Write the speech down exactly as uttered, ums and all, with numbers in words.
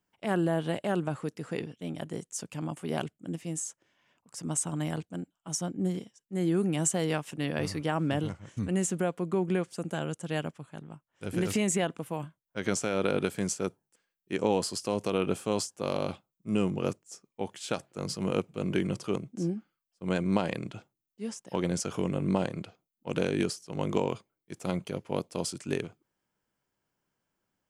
Eller elva sjuttiosju, ringa dit så kan man få hjälp. Men det finns också massa annan hjälp. Men alltså ni, ni unga säger jag, för nu är jag ju så gammal. Men ni är så bra på att googla upp sånt där och ta reda på själva. Det Men finns, det finns hjälp att få. Jag kan säga det, det finns ett, i år så startade det första numret och chatten som är öppen dygnet runt. Mm. Som är Mind. Just det. Organisationen Mind. Och det är just om man går i tankar på att ta sitt liv.